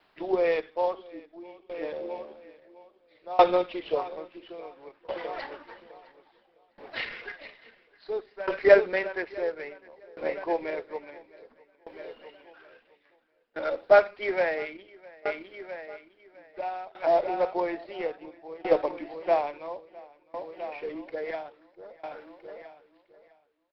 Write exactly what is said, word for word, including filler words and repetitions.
due posti qui, eh, no, non ci sono, non ci sono due posti, sostanzialmente sereno, come argomento. Uh, partirei da uh, una poesia di un poeta pakistano, Shaikh Ayaz,